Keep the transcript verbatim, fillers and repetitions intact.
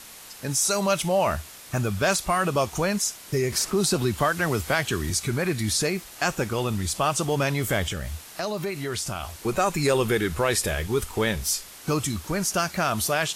and so much more. And the best part about Quince, they exclusively partner with factories committed to safe, ethical, and responsible manufacturing. Elevate your style without the elevated price tag with Quince. Go to quince.com slash